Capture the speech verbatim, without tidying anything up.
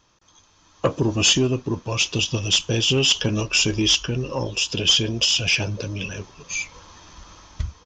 Aprovació de propostes de despeses que no excedisquen els tres-cents seixanta mil euros.